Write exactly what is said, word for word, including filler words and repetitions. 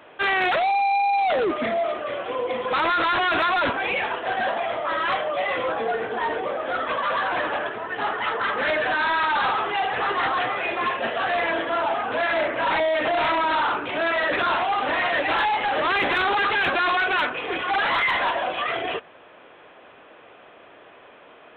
Lawan, lawan, lawan.